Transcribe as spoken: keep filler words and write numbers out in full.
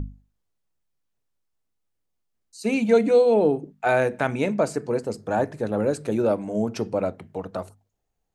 Sí, yo, yo eh, también pasé por estas prácticas. La verdad es que ayuda mucho para tu portafolio.